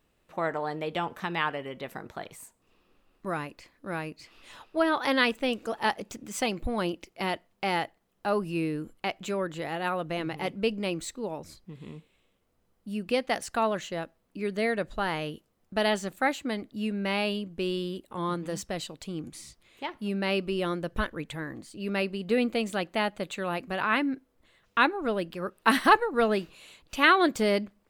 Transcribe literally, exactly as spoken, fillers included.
portal and they don't come out at a different place. Right, right. Well, and I think uh, to the same point at, at O U, at Georgia, at Alabama, mm-hmm. at big name schools, mm-hmm. you get that scholarship, you're there to play, but as a freshman, you may be on mm-hmm. the special teams. Yeah. You may be on the punt returns. You may be doing things like that that you're like, but I'm I'm a really I'm a really talented